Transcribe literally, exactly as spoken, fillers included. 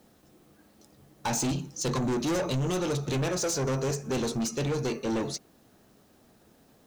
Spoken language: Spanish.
Así, se convirtió en uno de los primeros sacerdotes de los misterios de Eleusis.